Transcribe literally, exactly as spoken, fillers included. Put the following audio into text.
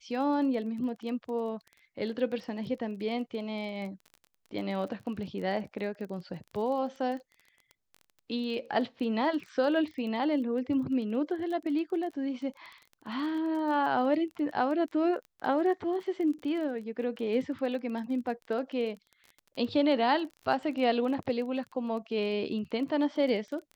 acción y al mismo tiempo el otro personaje también tiene, tiene otras complejidades, creo que con su esposa. Y al final, solo al final, en los últimos minutos de la película, tú dices, ah, ahora, ente- ahora todo, ahora todo hace sentido. Yo creo que eso fue lo que más me impactó, que en general pasa que algunas películas como que intentan hacer eso,